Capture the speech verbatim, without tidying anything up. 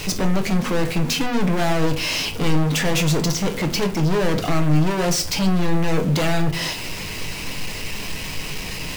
He's been looking for a continued rally in treasuries that t- could take the yield on the U S ten-year note down